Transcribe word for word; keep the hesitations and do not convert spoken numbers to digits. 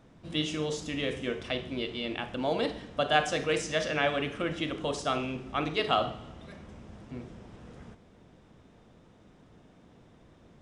Visual Studio if you're typing it in at the moment, but that's a great suggestion, and I would encourage you to post on, on the GitHub.